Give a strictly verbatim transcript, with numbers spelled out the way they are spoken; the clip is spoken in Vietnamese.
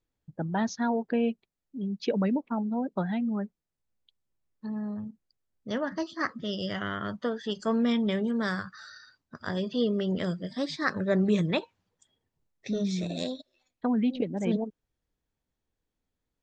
Tầm ba sao ok. Ừ, triệu mấy một phòng thôi ở hai người. Ừ. Nếu mà khách sạn thì ờ, tôi chỉ comment nếu như mà ấy thì mình ở cái khách sạn gần biển ấy Ừ. thì sẽ Xong rồi di chuyển ra đấy mình luôn.